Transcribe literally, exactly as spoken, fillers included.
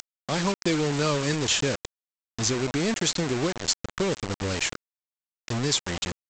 I hope they will know in the ship, as it would be interesting to witness the growth of a glacier in this region.